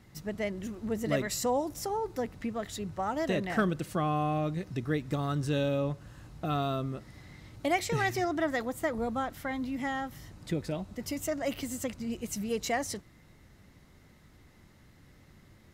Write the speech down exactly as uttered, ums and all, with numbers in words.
But then, was it like, ever sold? Sold? Like people actually bought it? They had or no? Kermit the Frog, the Great Gonzo. Um, it actually reminds me a little bit of that. What's that robot friend you have? two X L. The two X L, because it's like it's V H S. So